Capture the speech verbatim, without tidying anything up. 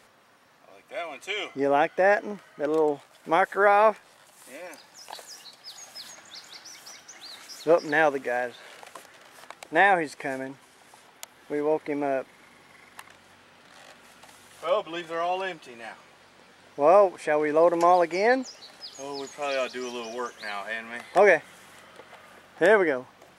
I like that one too. You like that one? That little Makarov? Yeah. Oh, now the guy's. Now he's coming. We woke him up. Well, I believe they're all empty now. Well, shall we load them all again? Oh, we probably ought to do a little work now, hadn't we? Okay. Here we go.